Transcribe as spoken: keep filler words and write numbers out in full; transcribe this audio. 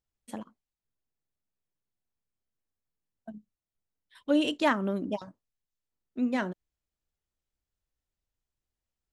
สลับเฮ้ยอีกอย่างหนึ่งอย่างอีกอย่าง